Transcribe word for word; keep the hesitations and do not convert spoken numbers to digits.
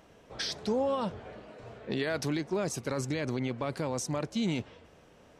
Что? Я отвлеклась от разглядывания бокала с мартини